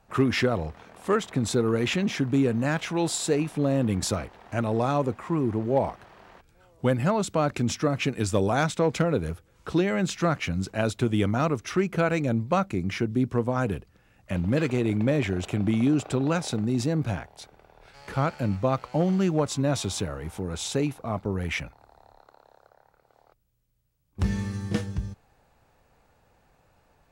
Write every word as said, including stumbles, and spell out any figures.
Crew Shuttle, first consideration should be a natural, safe landing site and allow the crew to walk. When helispot construction is the last alternative, clear instructions as to the amount of tree cutting and bucking should be provided, and mitigating measures can be used to lessen these impacts. Cut and buck only what's necessary for a safe operation.